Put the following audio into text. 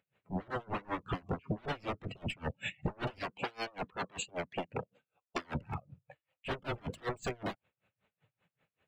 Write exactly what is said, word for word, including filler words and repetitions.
What do you want to accomplish? What is your potential? And what is your plan, your purpose, and your people all about? Jump over to Tom Singer.